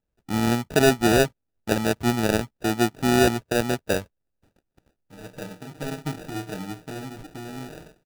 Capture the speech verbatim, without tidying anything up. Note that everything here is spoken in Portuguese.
e entregou, na minha opinião, tudo o que ele prometeu.